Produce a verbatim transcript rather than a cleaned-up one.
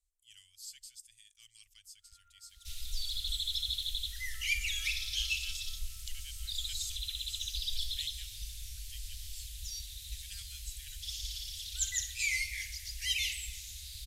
you know, sixes to hit, unmodified sixes or D six.